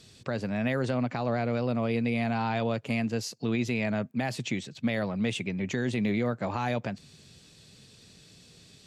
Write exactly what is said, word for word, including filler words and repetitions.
president in Arizona, Colorado, Illinois, Indiana, Iowa, Kansas, Louisiana, Massachusetts, Maryland, Michigan, New Jersey, New York, Ohio, Pennsylvania.